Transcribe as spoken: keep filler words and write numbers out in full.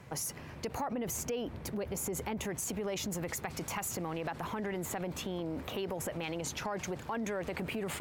Department of State witnesses entered stipulations of expected testimony about the one hundred seventeen cables that Manning is charged with under the Computer